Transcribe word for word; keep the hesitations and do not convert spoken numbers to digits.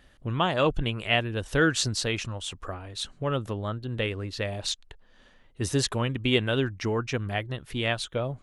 When my opening added a third sensational surprise, one of the London dailies asked, "Is this going to be another Georgia magnet fiasco?"